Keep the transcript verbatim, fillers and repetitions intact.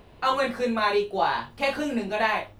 เอาเงินคืนมาดีกว่าแค่ครึ่งหนึ่งก็ได้